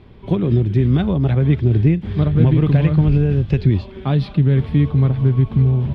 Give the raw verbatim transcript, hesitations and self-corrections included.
قولوا نور الدين ما ومرحبا بك نور الدين. مرحبا بكم. مبروك عليكم التتويج. عايشك يبارك فيك ومرحبا بكم.